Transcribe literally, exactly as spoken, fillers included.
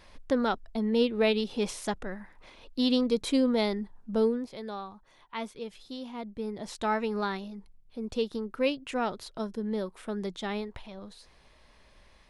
them up and made ready his supper, eating the two men, bones and all, as if he had been a starving lion, and taking great draughts of the milk from the giant pails.